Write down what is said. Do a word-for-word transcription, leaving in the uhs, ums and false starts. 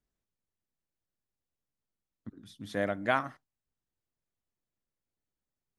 مش مش هيرجع.